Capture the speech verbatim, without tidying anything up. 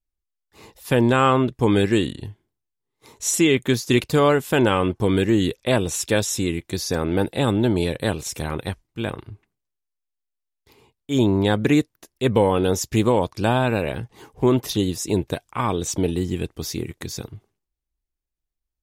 Fernand Pomery. Cirkusdirektör Fernand Pomery älskar cirkusen, men ännu mer älskar han äpplen. Inga-Britt är barnens privatlärare. Hon trivs inte alls med livet på cirkusen.